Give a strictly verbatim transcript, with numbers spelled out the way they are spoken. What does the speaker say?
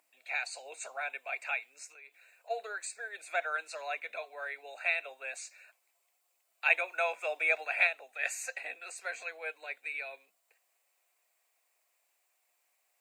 castle surrounded by titans. The older, experienced veterans are like, don't worry, we'll handle this. I don't know if they'll be able to handle this, and especially with, like, the, um...